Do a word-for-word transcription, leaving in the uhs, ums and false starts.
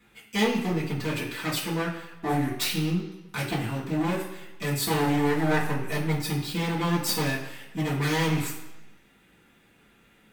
Anything that can touch a customer or your team, I can help you with. And so you're anywhere from Edmonton, Canada to, you know, Miami,